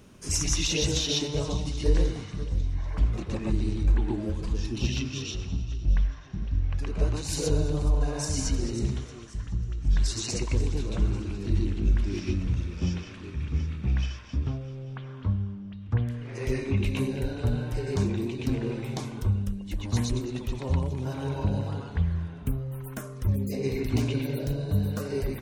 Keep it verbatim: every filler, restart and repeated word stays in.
Si tu cherches une identité, de t'améliorer pour notre juge, de pas tout seul dans la cité, sous cette étoile de début. Et le cœur, et le cœur, du coup c'est du grand mal. Et le cœur.